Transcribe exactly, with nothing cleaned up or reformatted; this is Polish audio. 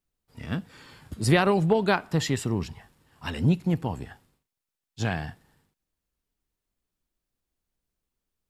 Nie? Z wiarą w Boga też jest różnie. Ale nikt nie powie, że